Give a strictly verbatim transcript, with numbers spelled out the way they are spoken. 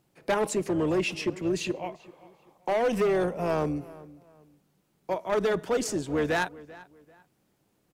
bouncing from relationship to relationship. Are, are there um, are, are there places where that